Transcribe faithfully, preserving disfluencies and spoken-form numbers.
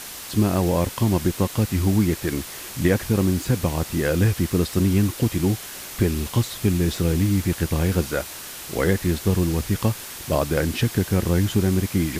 أسماء وأرقام بطاقات هوية لأكثر من سبعة آلاف فلسطيني قتلوا في القصف الإسرائيلي في قطاع غزة. ويأتي إصدار الوثيقة بعد أن شكك الرئيس الأمريكي